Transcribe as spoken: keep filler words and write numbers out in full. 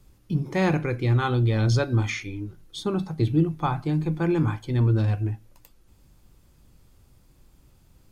Interpreti analoghi alla Z-Machine sono stati sviluppati anche per le macchine moderne.